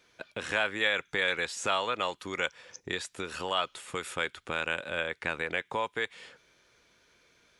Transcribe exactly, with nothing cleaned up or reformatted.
Javier Pérez Sala. Na altura, este relato foi feito para a Cadena COPE.